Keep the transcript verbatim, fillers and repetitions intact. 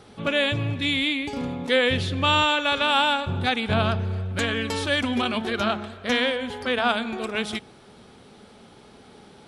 Aprendí que es mala la caridad del ser humano que va esperando recibir.